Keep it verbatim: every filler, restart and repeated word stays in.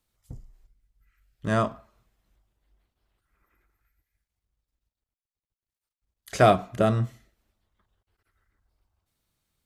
Ja, klar, dann